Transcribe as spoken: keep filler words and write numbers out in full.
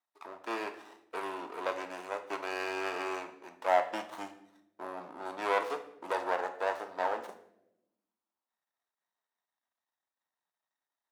Comunque el- el alienígena tiene en cada pixie un, un universo y las guarda todas en una bolsa.